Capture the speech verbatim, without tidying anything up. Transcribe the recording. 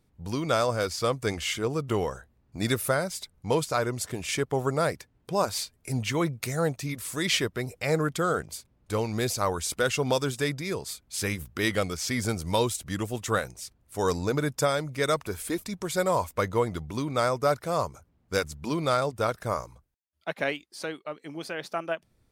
Blue Nile has something she'll adore. Need it fast? Most items can ship overnight. Plus, enjoy guaranteed free shipping and returns. Don't miss our special Mother's Day deals. Save big on the season's most beautiful trends. For a limited time, get up to fifty percent off by going to Blue Nile dot com. That's Blue Nile dot com. Okay, so um, was there a standout